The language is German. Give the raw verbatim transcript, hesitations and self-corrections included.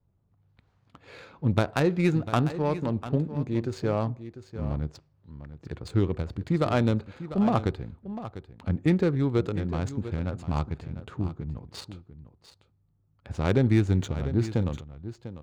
Und bei all diesen Antworten und Punkten geht es ja, wenn man jetzt die etwas höhere Perspektive einnimmt, um Marketing. Ein Interview wird in den meisten Fällen als Marketing-Tool genutzt. Es sei denn, wir sind Journalistinnen und